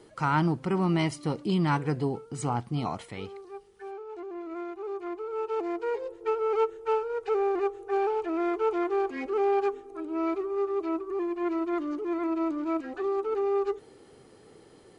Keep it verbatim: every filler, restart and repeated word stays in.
Kanu prvo mesto i nagradu Zlatni Orfej.